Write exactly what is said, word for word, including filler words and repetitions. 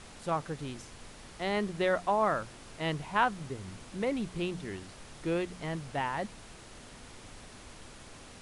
Socrates: And there are, and have been, many painters, good and bad?